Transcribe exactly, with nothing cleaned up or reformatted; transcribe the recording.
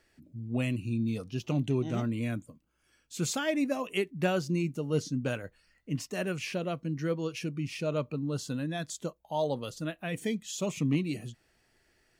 when he kneeled. Just don't do it mm-hmm. during the anthem. Society, though, it does need to listen better. Instead of shut up and dribble, it should be shut up and listen. And that's to all of us. And I, I think social media has